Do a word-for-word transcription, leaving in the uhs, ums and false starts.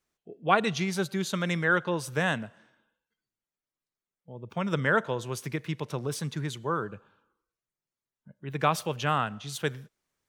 Why did Jesus do so many miracles then? Well, the point of the miracles was to get people to listen to his word. Read the Gospel of John. Jesus prayed,